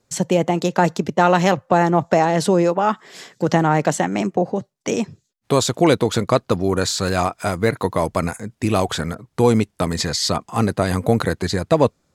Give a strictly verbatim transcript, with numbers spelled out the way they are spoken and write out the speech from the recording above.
Tietenkin kaikki pitää olla helppoa ja nopeaa ja sujuvaa, kuten aikaisemmin puhuttiin. Tuossa kuljetuksen kattavuudessa ja verkkokaupan tilauksen toimittamisessa annetaan ihan konkreettisia tavoitteita